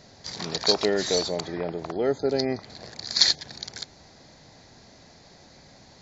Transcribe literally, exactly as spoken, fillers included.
And the filter goes onto the end of the lure fitting.